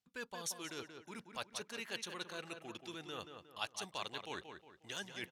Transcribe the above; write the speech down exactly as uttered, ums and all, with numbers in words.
password ഒരു പച്ചക്കറി കച്ചവടക്കാരന് കൊടുത്തുവെന്ന് അച്ഛൻ പറഞ്ഞപ്പോൾ ഞാൻ